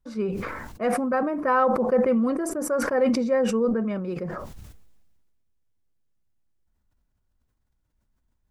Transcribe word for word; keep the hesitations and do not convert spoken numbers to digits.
É fundamental, porque tem muitas pessoas carentes de ajuda, minha amiga.